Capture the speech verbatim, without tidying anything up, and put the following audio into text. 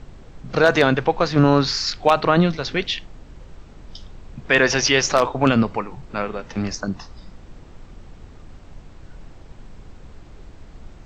relativamente poco, hace unos cuatro años la Switch, pero esa sí ha estado acumulando polvo, la verdad, en mi estante.